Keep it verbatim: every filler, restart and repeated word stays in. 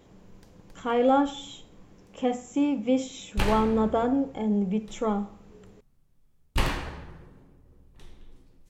Kailash Kasiviswanathan and Vedre